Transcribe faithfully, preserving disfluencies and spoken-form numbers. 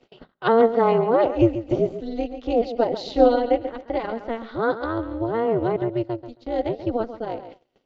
I was like, what is this linkage? But sure. Then after that, I was like, huh? Um, why? Why don't become teacher? Then he was like,